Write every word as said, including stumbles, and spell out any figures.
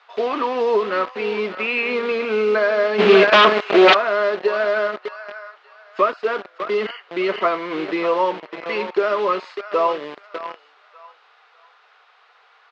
يدخلون في دين الله أفواجا فسبح بحمد ربك واستغفر